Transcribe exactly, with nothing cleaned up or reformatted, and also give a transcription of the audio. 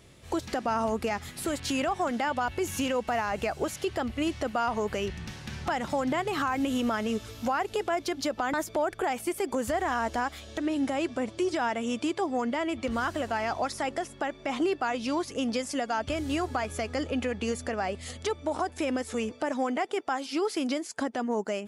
कुछ तबाह हो गया। सोइचिरो होंडा वापस जीरो पर आ गया, उसकी कंपनी तबाह हो गई। पर होंडा ने हार नहीं मानी। वार के बाद जब जापान ट्रांसपोर्ट क्राइसिस से गुजर रहा था, महंगाई बढ़ती जा रही थी, तो होंडा ने दिमाग लगाया और साइकिल्स पर पहली बार यूज इंजन्स लगा के न्यू बाइसाइकिल इंट्रोड्यूस करवाई, जो बहुत फेमस हुई। पर होंडा के पास यूज इंजन्स खत्म हो गए।